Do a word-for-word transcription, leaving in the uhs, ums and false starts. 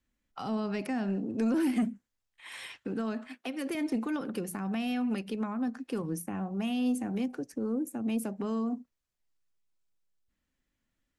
Ờ, với cả đúng rồi. Đúng rồi, em sẽ thích ăn trứng cút lộn kiểu xào me không? Mấy cái món mà cứ kiểu xào me, xào biết các thứ, xào me, xào bơ.